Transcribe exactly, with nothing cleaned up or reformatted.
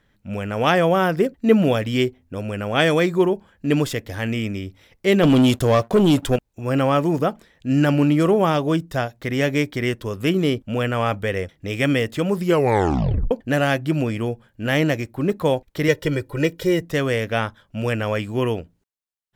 Mwena wayo wa thĩ nĩ mwarie, no mwena wayo wa igũrũ nĩ mũceke hanini. Ĩna mũnyito wa kũnyitwo mwena wa thutha na mũniũrũ wa gũita kĩrĩa gĩkĩrĩtwo thĩinĩ mwena wa mbere. Nĩ igemetio mũthia wa na rangi mũirũ na ĩna gĩkunĩko kĩrĩa kĩmĩkunĩkĩte wega mwena wa igũrũ.